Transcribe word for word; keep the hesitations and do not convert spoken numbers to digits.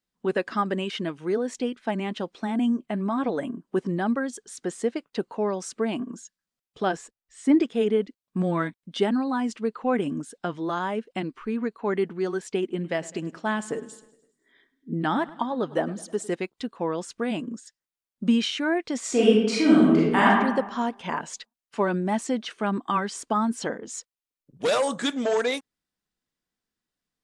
With a combination of real estate financial planning and modeling with numbers specific to Coral Springs, plus syndicated, more generalized recordings of live and pre-recorded real estate investing classes, not all of them specific to Coral Springs. Be sure to stay tuned after the podcast for a message from our sponsors. Well, good morning.